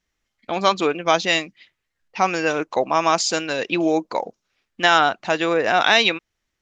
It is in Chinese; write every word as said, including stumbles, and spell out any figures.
农场主人就发现他们的狗妈妈生了一窝狗，那他就会啊，哎有